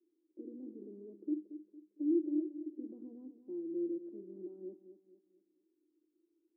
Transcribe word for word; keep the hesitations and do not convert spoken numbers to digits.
Aroma dilimi yapıp ona da bir baharat var böyle kavun baharatı.